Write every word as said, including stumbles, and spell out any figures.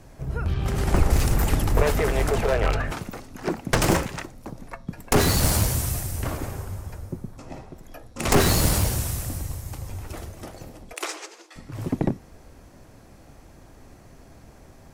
Противник устранен.